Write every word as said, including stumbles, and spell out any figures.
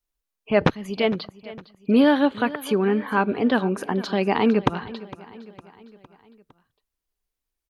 Herr Präsident, mehrere Fraktionen haben Änderungsanträge eingebracht.